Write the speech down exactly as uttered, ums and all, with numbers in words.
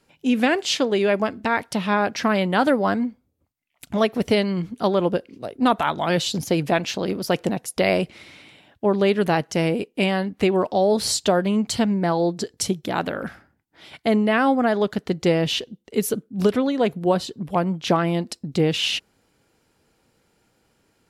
Eventually, I went back to ha- try another one, like within a little bit, like not that long, I shouldn't say eventually. It was like the next day or later that day, and they were all starting to meld together. And now when I look at the dish, it's literally like one giant dish.